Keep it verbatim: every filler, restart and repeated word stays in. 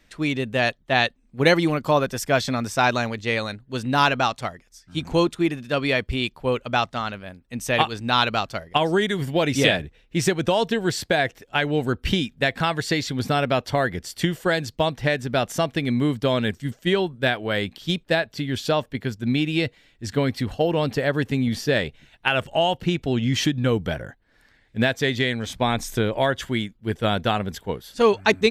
tweeted that that whatever you want to call that discussion on the sideline with Jalen was not about targets. He quote tweeted the W I P quote about Donovan and said it was not about targets. I'll read it with what he yeah. said. He said, with all due respect, I will repeat, that conversation was not about targets. Two friends bumped heads about something and moved on. If you feel that way, keep that to yourself because the media is going to hold on to everything you say. Out of all people, you should know better. And that's A J in response to our tweet with uh, Donovan's quotes. So I think